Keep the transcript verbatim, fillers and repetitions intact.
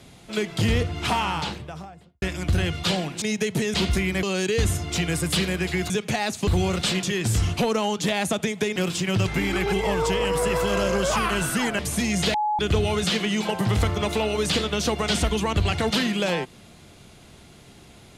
To get high. Te întreb conci, mii de pins cu tine părăs. Cine se ține de gât, se pass for cu oricine. Hold on jazz, I think they know cine o dă bine cu orice M C fără rușine. Zine M Cs that the door always giving you more perfect on the flow, always killing the show, running circles round them like a relay.